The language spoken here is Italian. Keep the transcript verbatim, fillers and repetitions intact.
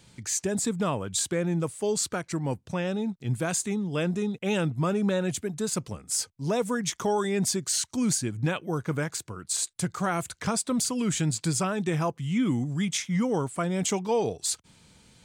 Extensive knowledge spanning the full spectrum of planning, investing, lending, and money management disciplines. Leverage Corient's exclusive network of experts to craft custom solutions designed to help you reach your financial goals.